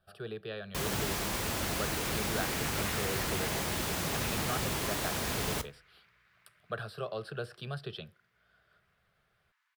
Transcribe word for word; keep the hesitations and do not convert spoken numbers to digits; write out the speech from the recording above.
S Q L A P I on your database, but it gives you access control to it. I mean, it's not like direct access to the database. But Hasura also does schema stitching.